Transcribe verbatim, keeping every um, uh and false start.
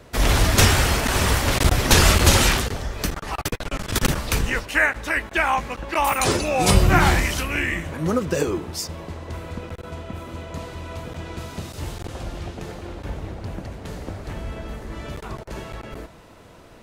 You can't take down the god of war that easily! I'm one of those.